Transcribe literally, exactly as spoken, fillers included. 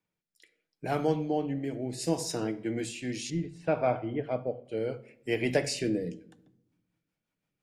L'amendement numéro cent cinq de Monsieur Gilles Savary, rapporteur, est rédactionnel.